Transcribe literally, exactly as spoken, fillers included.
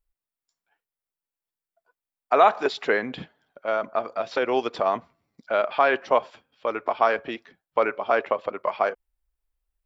I like this trend. Um, I, I say it all the time. Uh, higher trough followed by higher peak, followed by higher trough, followed by higher